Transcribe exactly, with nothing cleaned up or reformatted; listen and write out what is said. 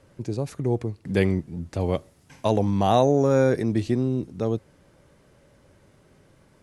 Het is afgelopen. Ik denk dat we allemaal uh, in het begin dat we